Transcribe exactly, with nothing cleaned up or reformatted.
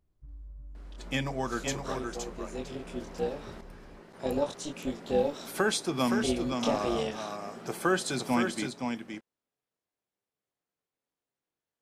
In order to, in order to des agriculteurs, un horticulteur, first of them, first of them uh, the first is the going first to be is going to be